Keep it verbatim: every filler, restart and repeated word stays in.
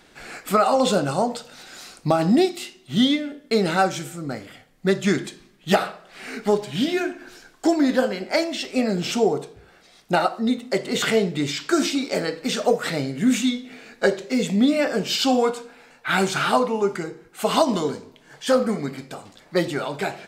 Van alles aan de hand, maar niet hier in Huizenvermegen. Met Jut. Ja, want hier kom je dan ineens in een soort... Nou, niet, het is geen discussie en het is ook geen ruzie. Het is meer een soort huishoudelijke verhandeling. Zo noem ik het dan. Weet je wel, kijk,